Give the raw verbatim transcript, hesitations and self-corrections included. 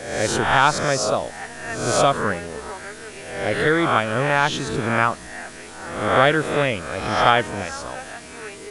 I surpassed myself, the suffering. I carried my own ashes to the mountain. A brighter flame I contrived for myself.